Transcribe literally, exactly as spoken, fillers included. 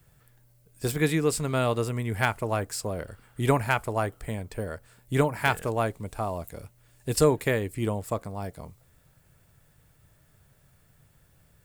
Just because you listen to metal doesn't mean you have to like Slayer. You don't have to like Pantera. You don't have yeah. to like Metallica. It's okay if you don't fucking like them.